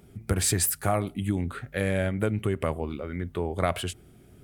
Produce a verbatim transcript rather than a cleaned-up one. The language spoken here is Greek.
Persist, Carl Jung. Ε, δεν το είπα εγώ δηλαδή, μην το γράψεις.